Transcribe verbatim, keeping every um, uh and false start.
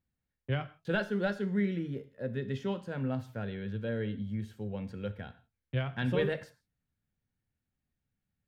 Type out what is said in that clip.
Yeah. So that's a that's a really uh, the, the short term lust value is a very useful one to look at. Yeah. And so, with X.